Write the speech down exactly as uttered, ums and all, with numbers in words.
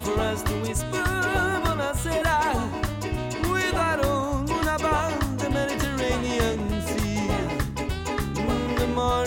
for us to whisper Montserrat, with our own moon above the Mediterranean Sea. The more